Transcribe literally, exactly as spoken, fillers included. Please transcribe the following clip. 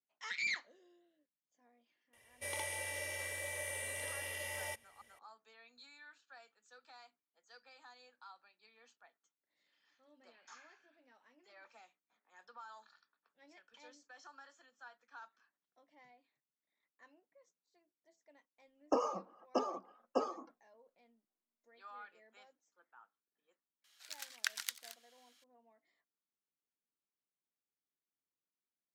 Sorry. No, no, I'll bring you your Sprite. It's okay. It's okay, honey. I'll bring you your Sprite. Oh my there. god, I like helping out. I'm gonna. There, okay. I have the bottle. I'm gonna, gonna put your special medicine inside the cup. Okay. I'm just just gonna end this video before I flip out and break you your earbuds. Flip out. Yeah, I know. It's okay, but I don't want to flip out more.